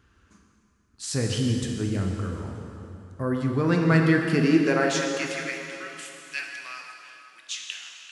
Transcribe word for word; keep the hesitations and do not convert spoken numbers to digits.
said he to the young girl. "Are you willing, my dear kitty, that I should give you a proof of that love which you doubt?"